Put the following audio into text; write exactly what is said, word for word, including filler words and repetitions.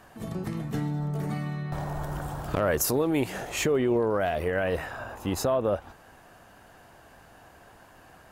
All right, so let me show you where we're at here. I, if you saw the